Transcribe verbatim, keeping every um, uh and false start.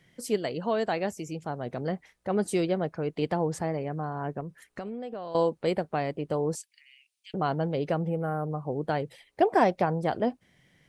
似離開大家視線範圍咁咧，咁啊主要因為佢跌得好犀利啊嘛，咁咁呢個比特幣啊跌到一萬蚊美金添啦，咁啊好低。咁但係近日咧，